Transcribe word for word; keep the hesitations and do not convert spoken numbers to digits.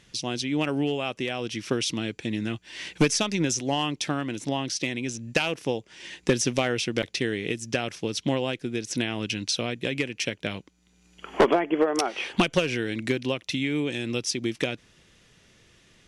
lines. You want to rule out the allergy first, in my opinion, though. If it's something that's long-term and it's long-standing, it's doubtful that it's a virus or bacteria. It's doubtful. It's more likely that it's an allergen. So I, I get it checked out. Well, thank you very much. My pleasure, and good luck to you. And let's see, we've got